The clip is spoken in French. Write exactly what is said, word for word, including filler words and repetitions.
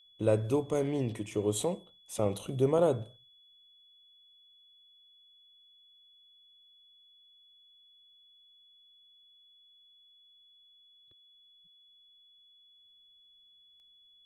La dopamine que tu ressens, c'est un truc de malade.